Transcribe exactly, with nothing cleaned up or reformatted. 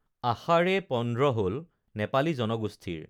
আশাৰে পন্দ্ৰ হল নেপালী জনগোষ্ঠীৰ